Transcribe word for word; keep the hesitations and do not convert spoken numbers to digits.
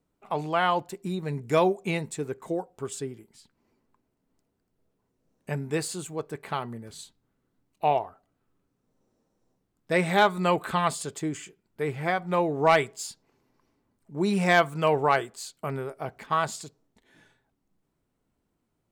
allowed to even go into the court proceedings. And this is what the communists are. They have no constitution. They have no rights. We have no rights under a consti-